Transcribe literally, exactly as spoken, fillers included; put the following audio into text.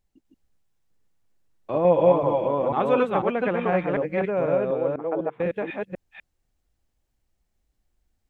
اه اه اه اه انا عاوز اقول لك، بقول لك على حاجه، لو كده هو المحل فاتح